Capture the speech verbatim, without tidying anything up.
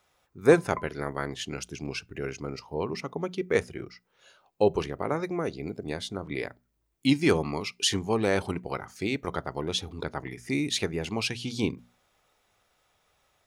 Δεν θα περιλαμβάνει συνοστισμούς σε περιορισμένους χώρους, ακόμα και υπαίθριους. Όπως για παράδειγμα γίνεται μια συναυλία. Ήδη όμως συμβόλαια έχουν υπογραφεί, προκαταβολές έχουν καταβληθεί, σχεδιασμός έχει γίνει.